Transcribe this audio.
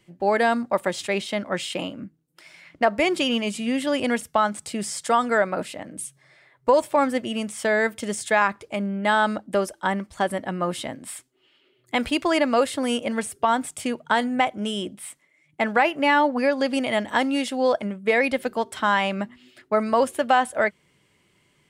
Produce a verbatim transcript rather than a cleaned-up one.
boredom or frustration or shame. Now, binge eating is usually in response to stronger emotions. Both forms of eating serve to distract and numb those unpleasant emotions. And people eat emotionally in response to unmet needs. And right now, we're living in an unusual and very difficult time where most of us are